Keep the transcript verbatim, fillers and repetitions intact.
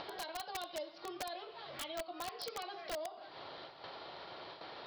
తర్వాత వాళ్ళు తెలుసుకుంటారు అని ఒక మంచి మనసుతో